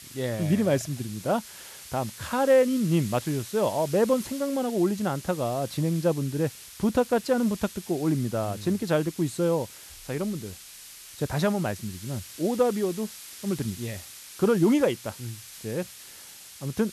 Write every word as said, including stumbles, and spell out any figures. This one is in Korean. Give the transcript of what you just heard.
예. 미리 말씀드립니다. 다음 카레니님 맞춰주셨어요. 어, 매번 생각만 하고 올리지는 않다가 진행자분들의 부탁 같지 않은 부탁 듣고 올립니다. 음. 재밌게 잘 듣고 있어요. 자, 이런 분들 제가 다시 한번 말씀드리지만 오답이어도 선물 드립니다. 예. 그럴 용의가 있다. 음. 네. 아무튼